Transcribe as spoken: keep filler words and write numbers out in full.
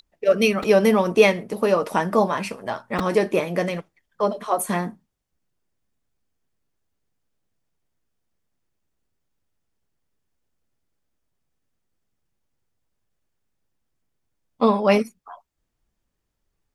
有那种有那种店会有团购嘛什么的，然后就点一个那种购的套餐。嗯，我也。